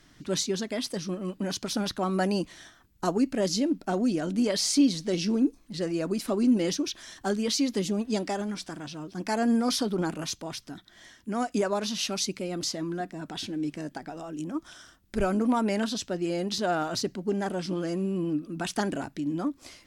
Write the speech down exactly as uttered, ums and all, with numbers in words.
La situació és aquesta, és unes persones que van venir avui, per exemple, avui, el dia sis de juny, és a dir, avui fa vuit mesos, el dia sis de juny i encara no està resolt, encara no s'ha donat resposta, no? I llavors això sí que ja em sembla que passa una mica de taca d'oli, no? Però normalment els expedients eh, els he pogut anar resolent bastant ràpid, no?